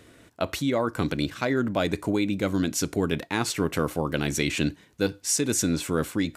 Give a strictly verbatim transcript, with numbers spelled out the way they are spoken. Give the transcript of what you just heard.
A P R company hired by the Kuwaiti government-supported AstroTurf organization, the Citizens for a Free